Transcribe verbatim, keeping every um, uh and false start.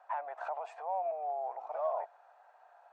حامد خرجتهم والاخرين